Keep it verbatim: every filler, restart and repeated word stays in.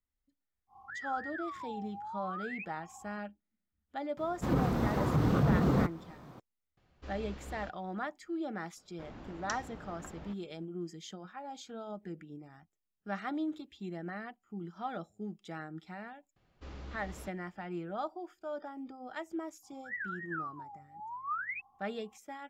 چادر خیلی پاره‌ای بر سر و لباس مدرسه‌ای بر تن کرد و یکسر آمد توی مسجد که وضع کاسبی امروز شوهرش را ببیند و همین که پیرمرد پولها را خوب جمع کرد، هر سه نفری راه افتادند و از مسجد بیرون آمدند و یکسر